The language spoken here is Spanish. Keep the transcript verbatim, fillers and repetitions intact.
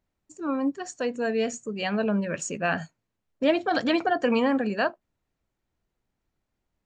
En este momento estoy todavía estudiando en la universidad. Ya mismo, ya mismo la termino en realidad.